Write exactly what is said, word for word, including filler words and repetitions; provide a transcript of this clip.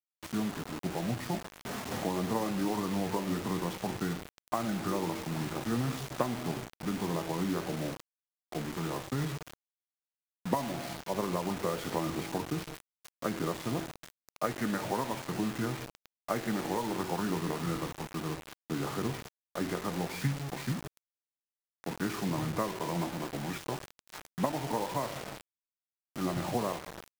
que preocupa mucho. Con la entrada en vigor del nuevo plan director de transporte han empeorado las comunicaciones, tanto dentro de la cuadrilla como con Vitoria-Gasteiz. Vamos a darle la vuelta a ese plan de transportes, hay que dársela, hay que mejorar las frecuencias, hay que mejorar los recorridos de las líneas de transporte de, de viajeros, hay que hacerlo sí o sí, porque es fundamental para una zona como esta. Vamos a trabajar en la mejora